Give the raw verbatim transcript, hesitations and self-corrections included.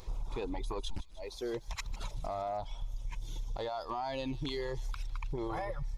because it makes it look so much nicer. Uh, I got Ryan in here, who